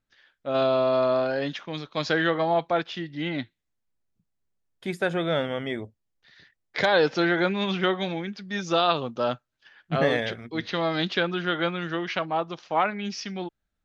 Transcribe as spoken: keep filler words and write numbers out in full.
Ah, a gente cons- consegue jogar uma partidinha. O que você tá jogando, meu amigo? Cara, eu tô jogando um jogo muito bizarro, tá? Ah, ulti- É, ultimamente eu ando jogando um jogo chamado Farming Simulator.